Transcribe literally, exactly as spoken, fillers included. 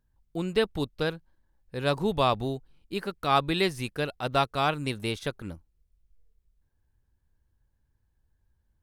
उं'दे पुत्तर रघु बाबू इक काबले-जिकर अदाकार-निर्देशक न।